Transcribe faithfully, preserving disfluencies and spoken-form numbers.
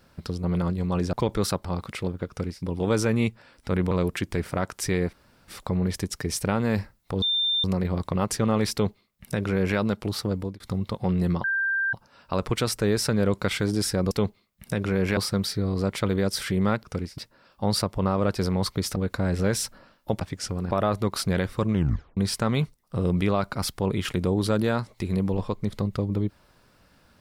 To znamená, oni ho mali zakopil sa ako človeka, ktorý bol vo väzení, ktorý bol určitej frakcie v komunistickej strane, poznali ho ako nacionalistu, takže žiadne plusové body v tomto on nemal. Ale počas tej jesene roka šesťdesiat, takže žiaľ sem si ho začali viac všímať, ktorý on sa po návrate z Moskvy stal ká es es, opafixované paradoxne reformistami. Bilák a spol išli do úzadia, tých nebol ochotný v tomto období